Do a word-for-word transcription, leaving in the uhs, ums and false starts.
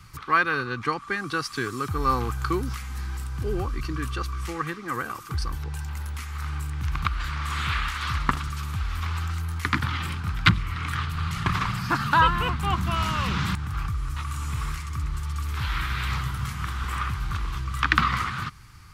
right at a drop-in just to look a little cool, or you can do it just before hitting a rail, for example.